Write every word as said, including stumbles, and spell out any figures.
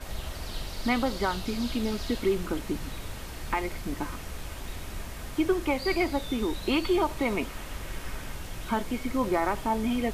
मैं बस जानती हूँ कि मैं उससे प्रेम करती हूँ, एलेक्स ने कहा। कि तुम कैसे कह सकती हो एक ही हफ्ते में? हर किसी को ग्यारह साल नहीं लगते।